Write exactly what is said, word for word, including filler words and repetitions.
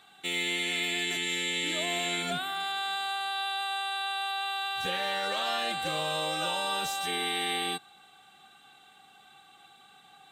There I go, lost in